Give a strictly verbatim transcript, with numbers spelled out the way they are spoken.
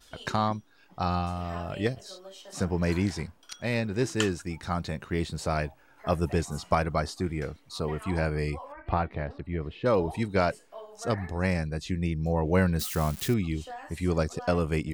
dot com. Uh, yes, simple made easy. And this is the content creation side of the business, Biter By Studio. So if you have a podcast, if you have a show, if you've got some brand that you need more awareness drawn to you, if you would like to elevate your